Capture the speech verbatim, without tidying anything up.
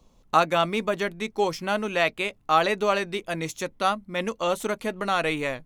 ਆਗਾਮੀ ਬਜਟ ਦੀ ਘੋਸ਼ਣਾ ਨੂੰ ਲੈ ਕੇ ਆਲੇ ਦੁਆਲੇ ਦੀ ਅਨਿਸ਼ਚਿਤਤਾ ਮੈਨੂੰ ਅਸੁਰੱਖਿਅਤ ਬਣਾ ਰਹੀ ਹੈ।